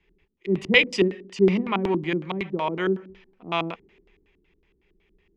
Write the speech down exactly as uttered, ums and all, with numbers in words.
and takes it, to him I will give my daughter. Uh,